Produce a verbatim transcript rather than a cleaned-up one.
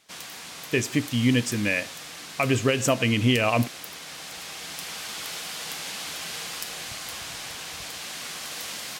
there's fifty units in there. I've just read something in here. I'm